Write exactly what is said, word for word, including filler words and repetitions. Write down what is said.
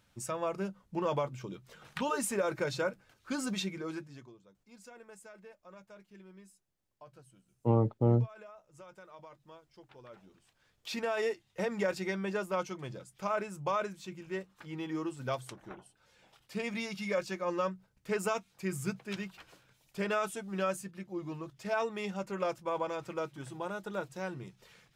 insan vardı. Bunu abartmış oluyor. Dolayısıyla arkadaşlar hızlı bir şekilde özetleyecek olursak. İrsali meselde anahtar kelimemiz atasözü. Mübalağa zaten abartma, çok kolay diyoruz. Kinaye hem gerçek hem mecaz, daha çok mecaz. Tariz bariz bir şekilde iğneliyoruz, laf sokuyoruz. Tevriye iki gerçek anlam. Tezat, tezıt dedik. Tenasüp, münasiplik, uygunluk. Tell me, hatırlat, bana hatırlat diyorsun. Bana hatırlat, tell me.